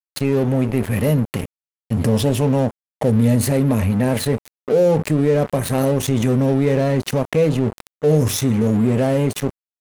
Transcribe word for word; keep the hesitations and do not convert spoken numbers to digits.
ha sido muy diferente. Entonces uno comienza a imaginarse, oh, ¿qué hubiera pasado si yo no hubiera hecho aquello? O si lo hubiera hecho,